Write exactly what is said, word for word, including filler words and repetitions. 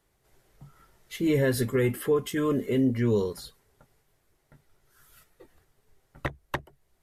She has a great fortune in jewels.